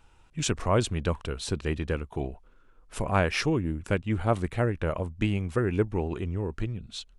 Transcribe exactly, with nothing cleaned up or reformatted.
"You surprise me, Doctor," said Lady Delacour, "for I assure you that you have the character of being very liberal in your opinions."